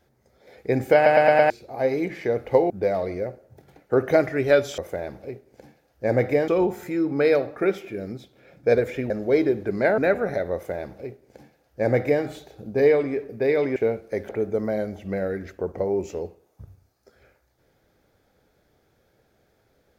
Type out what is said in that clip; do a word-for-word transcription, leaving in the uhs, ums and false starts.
In fact, Aisha told Dahlia her country had a family, and again so few male Christians that if she waited to marry, never have a family, and against Dahlia, Dahlia accepted the man's marriage proposal.